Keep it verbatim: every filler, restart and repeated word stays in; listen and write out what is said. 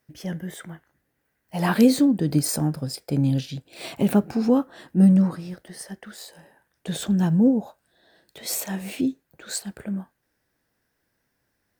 bien besoin. Elle a raison de descendre cette énergie. Elle va pouvoir me nourrir de sa douceur, de son amour, de sa vie, tout simplement.